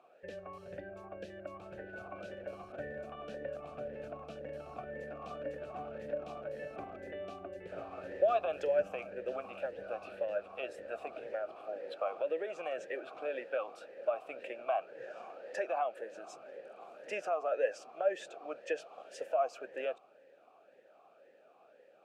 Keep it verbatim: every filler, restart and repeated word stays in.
Why then do I think that the Windy Captain thirty-five is the thinking man's performance boat? Well, the reason is it was clearly built by thinking men. Take the helm, for instance. Details like this, most would just suffice with the edge.